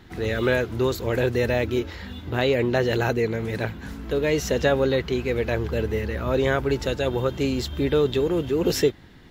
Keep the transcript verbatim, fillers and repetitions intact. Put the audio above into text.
मेरा दोस्त ऑर्डर दे रहा है कि भाई अंडा जला देना मेरा। तो गाइस चाचा बोले ठीक है बेटा हम कर दे रहे। और यहाँ पर चाचा बहुत ही स्पीडो जोरों जोरों से